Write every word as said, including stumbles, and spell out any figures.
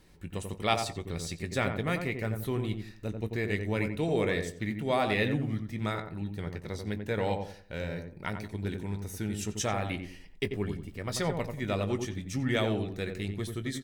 piuttosto classico e classicheggiante, ma anche canzoni dal potere guaritore, spirituali. È l'ultima, l'ultima che trasmetterò, eh, anche con delle connotazioni sociali e politiche. Ma siamo partiti dalla voce di Julia Holter, che in questo disco